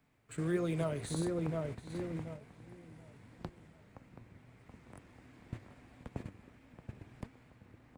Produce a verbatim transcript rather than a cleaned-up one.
It's really nice, really nice, really nice.